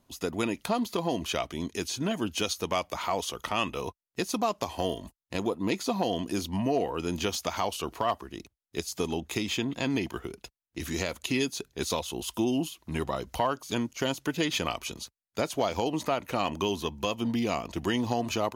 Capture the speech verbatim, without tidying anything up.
that when it comes to home shopping, it's never just about the house or condo. It's about the home. And what makes a home is more than just the house or property. It's the location and neighborhood. If you have kids, it's also schools, nearby parks, and transportation options. That's why Homes dot com goes above and beyond to bring home shoppers